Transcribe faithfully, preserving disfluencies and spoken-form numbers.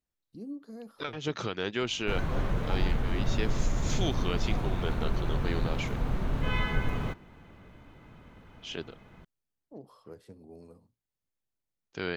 应该很，但是可能就是呃有有一些复合性功能的可能会用到水。是的。复合性功能。对。